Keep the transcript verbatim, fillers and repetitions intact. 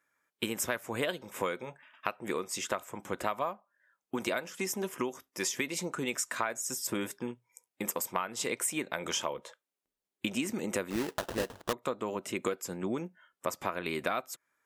In den zwei vorherigen Folgen hatten wir uns die Schlacht von Poltawa und die anschließende Flucht des schwedischen Königs Karls des Zwölften ins osmanische Exil angeschaut. In diesem Interview erklärt Doktor Dorothee Götze nun, was parallel dazu